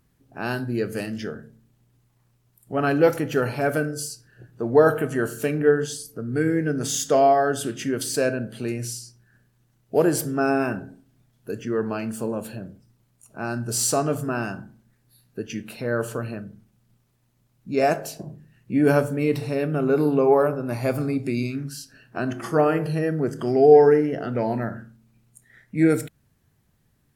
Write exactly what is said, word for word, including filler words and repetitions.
and the avenger. When I look at your heavens, the work of your fingers, the moon and the stars which you have set in place, what is man that you are mindful of him, and the Son of Man that you care for him? Yet you have made him a little lower than the heavenly beings and crowned him with glory and honor. You have